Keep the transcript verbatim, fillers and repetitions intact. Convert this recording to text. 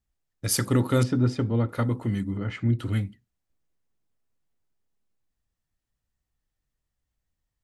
Essa crocância da cebola acaba comigo, eu acho muito ruim.